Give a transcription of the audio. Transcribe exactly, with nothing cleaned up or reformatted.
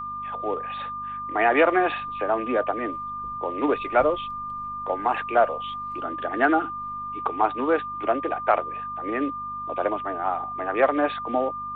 y jueves. Mañana viernes será un día también con nubes y claros, con más claros durante la mañana y con más nubes durante la tarde. También notaremos mañana, mañana viernes como